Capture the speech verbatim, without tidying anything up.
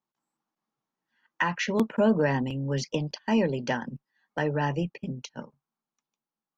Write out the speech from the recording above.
Actual programming was entirely done by Ravi Pinto.